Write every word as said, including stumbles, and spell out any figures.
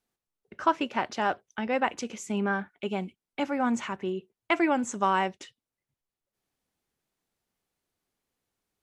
coffee catch up. I go back to Cosima. Again, everyone's happy. Everyone survived.